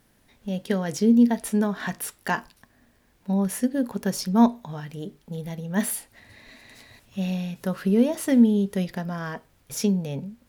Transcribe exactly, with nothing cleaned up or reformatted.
えー、今日はじゅうにがつのはつか、もうすぐ今年も終わりになります。えーと、冬休みというかまあ新年